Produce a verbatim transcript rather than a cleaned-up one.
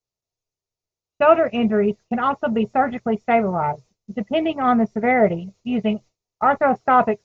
Shoulder injuries can also be surgically stabilized, depending on the severity, using arthroscopic